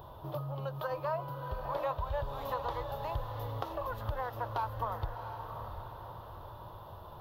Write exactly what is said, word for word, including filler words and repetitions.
গুরুত্বপূর্ণ জায়গায় ঘুরে ঘুরে দুইটা জায়গায় যদি করে একটা কাজ করা